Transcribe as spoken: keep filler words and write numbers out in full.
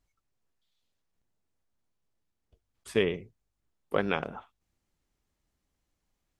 Sí, pues nada.